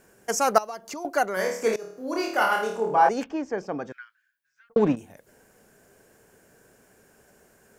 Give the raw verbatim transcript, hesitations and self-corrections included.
ऐसा दावा क्यों कर रहे हैं, इसके लिए पूरी कहानी को बारीकी से समझना जरूरी है।